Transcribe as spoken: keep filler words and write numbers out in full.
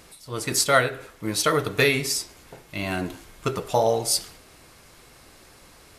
So let's get started. We're going to start with the base and put the pawls